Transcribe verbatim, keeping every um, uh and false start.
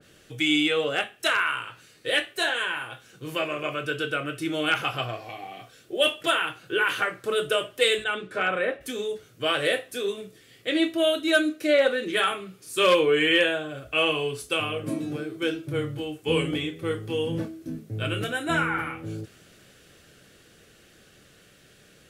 Violetta! Etta! Vava vava da da da timo ha. Woppa! La har prodotte nam caretu, varetu. E mi podium Kevin Jam. So yeah, oh star wearing purple for me, purple. Na na na na na.